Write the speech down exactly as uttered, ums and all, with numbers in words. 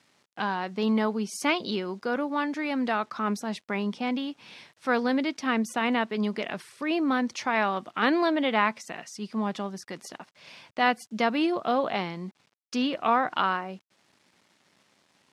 uh, they know we sent you, go to Wondrium.com slash brain candy. For a limited time, sign up and you'll get a free month trial of unlimited access. So you can watch all this good stuff. That's W O N D R I